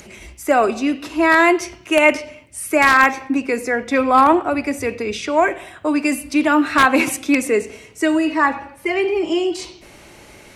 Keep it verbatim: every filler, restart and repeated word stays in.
So you can't get sad because they're too long or because they're too short or because you don't have excuses. So we have seventeen inch